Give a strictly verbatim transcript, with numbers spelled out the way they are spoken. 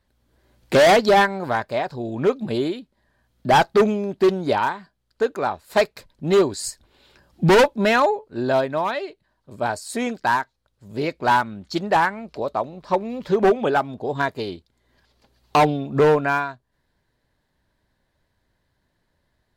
Kẻ gian và kẻ thù nước Mỹ đã tung tin giả, tức là fake news, bóp méo lời nói và xuyên tạc việc làm chính đáng của Tổng thống thứ bốn mươi lăm của Hoa Kỳ, ông Donald